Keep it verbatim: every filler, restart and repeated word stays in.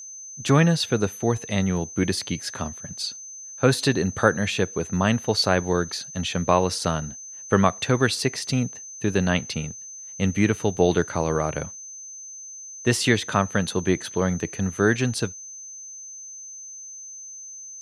Join us for the fourth annual Buddhist Geeks Conference, hosted in partnership with Mindful Cyborgs and Shambhala Sun from October sixteenth through the nineteenth in beautiful Boulder, Colorado. This year's conference will be exploring the convergence of